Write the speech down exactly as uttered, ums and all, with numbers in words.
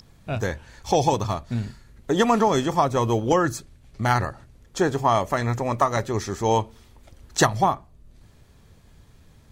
嗯、对，厚厚的哈。嗯，英文中有一句话叫做 "Words matter"， 这句话翻译成中文大概就是说，讲话